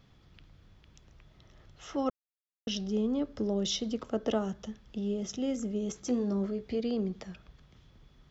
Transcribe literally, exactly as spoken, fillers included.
формула нахождения площади квадрата если известен новый периметр